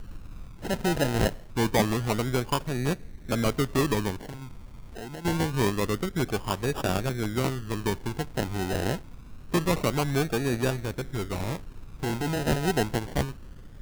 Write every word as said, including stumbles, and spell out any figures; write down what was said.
Có khi rằng là rồi còn những họ nông dân khó khăn nhất là mở cơ chế đội luận không. Ở năm mươi ngân hàng và đội tất nghiệp cuộc họp với xã ra người dân dần dần phương thức phòng hiệu lẽ. Trên cơ sở mong muốn của người dân và các người rõ, thường tôi mong muốn với đồng phòng xanh